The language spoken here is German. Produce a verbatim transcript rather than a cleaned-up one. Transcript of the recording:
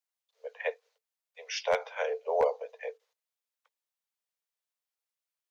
Manhattan im Stadtteil Lower Manhattan.